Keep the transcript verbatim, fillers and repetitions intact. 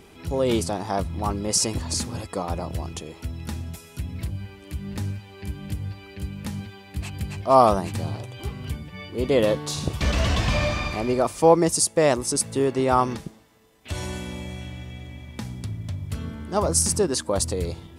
Please don't have one missing. I swear to God, I don't want to. Oh, thank God. We did it. And we got four minutes to spare. Let's just do the, um... No, let's just do this quest here.